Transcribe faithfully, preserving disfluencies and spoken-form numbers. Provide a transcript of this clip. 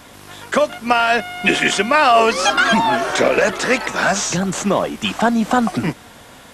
Guckt mal, eine süße Maus. Toller Trick, was? Ganz neu, die Fanny Fanten.